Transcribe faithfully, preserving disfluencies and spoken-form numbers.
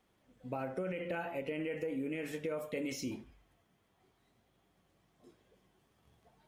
Bartoletta attended the University of Tennessee.